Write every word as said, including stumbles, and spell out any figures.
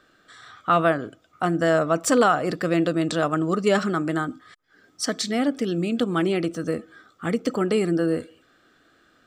அவள் அந்த வத்சலா இருக்க வேண்டும் என்று அவன் உறுதியாக நம்பினான். சற்று நேரத்தில் மீண்டும் மணி அடித்தது. அடித்து கொண்டே இருந்தது.